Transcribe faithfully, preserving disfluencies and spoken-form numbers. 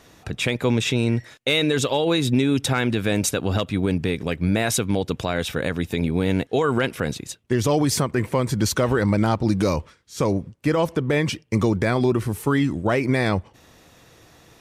Pachinko machine. And there's always new timed events that will help you win big, like massive multipliers for everything you win, or rent frenzies. There's always something fun to discover in Monopoly Go. So get off the bench and go download it for free right now.